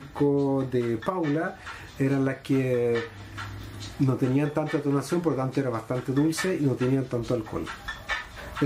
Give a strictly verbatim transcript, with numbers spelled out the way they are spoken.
de Paula eran las que no tenían tanta tonación, por lo tanto era bastante dulce y no tenían tanto alcohol.